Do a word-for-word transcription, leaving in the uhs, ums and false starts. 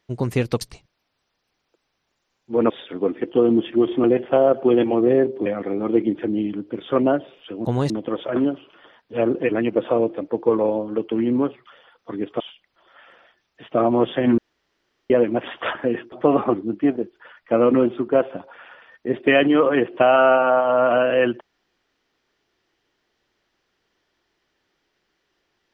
un concierto este? Bueno, pues el concierto de Music Box Oleza puede mover pues, alrededor de quince mil personas, según ¿Cómo es? En otros años. Ya el, el año pasado tampoco lo, lo tuvimos, porque está, estábamos en... Y además está, está todo, ¿me entiendes? Cada uno en su casa. Este año está el